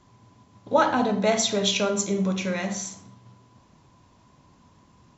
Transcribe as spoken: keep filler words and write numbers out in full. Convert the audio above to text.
What are the best restaurants in Bucharest?